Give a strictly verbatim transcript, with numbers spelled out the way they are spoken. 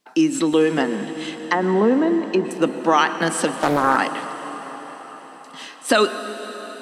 is lumen, and lumen is the brightness of the light. So